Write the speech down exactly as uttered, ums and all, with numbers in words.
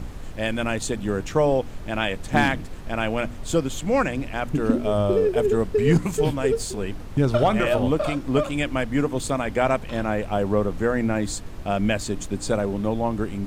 And then I said, you're a troll, and I attacked, and I went. So this morning, after uh, after a beautiful night's sleep, yes, wonderful. And looking looking at my beautiful son, I got up and I, I wrote a very nice uh, message that said, I will no longer engage